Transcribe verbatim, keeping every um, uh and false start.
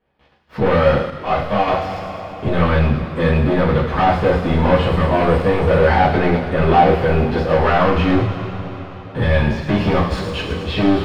for our thoughts, you know, and, and being able to process the emotion from all the things that are happening in life and just around you, and speaking of shoes